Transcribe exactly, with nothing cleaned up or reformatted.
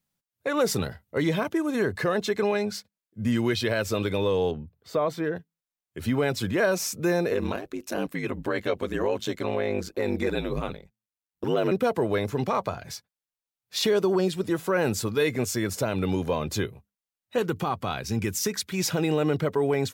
Hey, listener, are you happy with your current chicken wings? Do you wish you had something a little saucier? If you answered yes, then it might be time for you to break up with your old chicken wings and get a new honey. Lemon pepper wing from Popeyes. Share the wings with your friends so they can see it's time to move on, too. Head to Popeyes and get six-piece honey lemon pepper wings